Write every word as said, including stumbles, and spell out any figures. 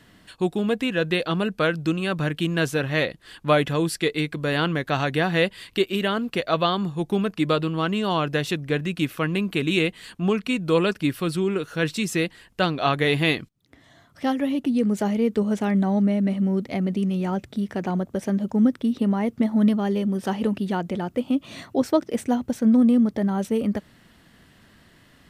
हुकूमती रद्द अमल पर दुनिया भर की नज़र है। व्हाइट हाउस के एक बयान में कहा गया है कि ईरान के अवाम हुकूमत की बदउनवानी और दहशत गर्दी की फंडिंग के लिए मुल्की दौलत की फजूल खर्ची से तंग आ गए हैं। ख्याल रहे कि ये मुजाहरे दो हज़ार नौ में महमूद अहमदी ने याद की क़दामत पसंद हुकूमत की हिमायत में होने वाले मुजाहिरों की याद दिलाते हैं। उस वक्त इस्लाह पसंदों ने मुतनाज़